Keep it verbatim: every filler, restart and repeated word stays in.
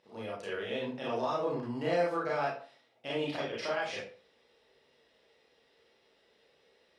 out there, and, and a lot of them never got any type of traction.